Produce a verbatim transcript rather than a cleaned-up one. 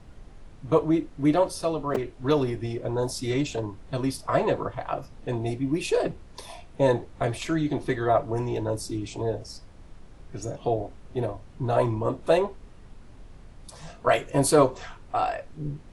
but we, we don't celebrate really the Annunciation, at least I never have, and maybe we should. And I'm sure you can figure out when the Annunciation is, because that whole, you know, nine month thing. Right. And so uh,